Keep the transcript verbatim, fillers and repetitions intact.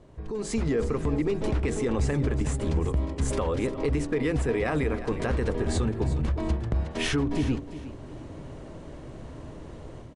Consigli e approfondimenti che siano sempre di stimolo, storie ed esperienze reali raccontate da persone comuni. Show ti vu.